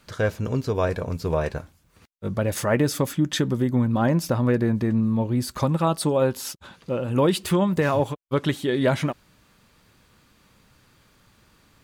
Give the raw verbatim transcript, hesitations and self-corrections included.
treffen und so weiter und so weiter. Bei der Fridays for Future Bewegung in Mainz, da haben wir den, den Maurice Conrad so als äh, Leuchtturm, der auch wirklich äh, ja schon